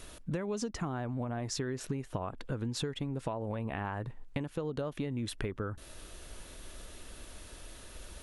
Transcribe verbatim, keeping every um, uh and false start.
There was a time when I seriously thought of inserting the following ad in a Philadelphia newspaper.